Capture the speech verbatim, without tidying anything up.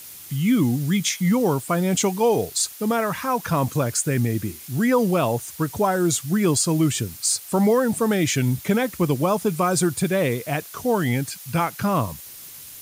you reach your financial goals, no matter how complex they may be. Real wealth requires real solutions. For more information, connect with a wealth advisor today at Corient dot com.